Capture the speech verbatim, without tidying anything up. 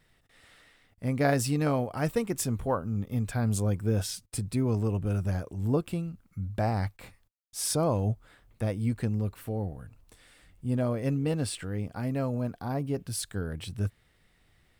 And guys, you know, I think it's important in times like this to do a little bit of that looking back so that you can look forward. You know, in ministry, I know when I get discouraged, the